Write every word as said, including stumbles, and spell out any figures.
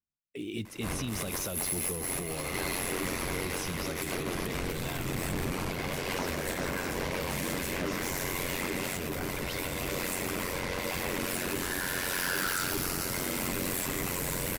it it seems like Suggs will go for. It seems like a good fit for them.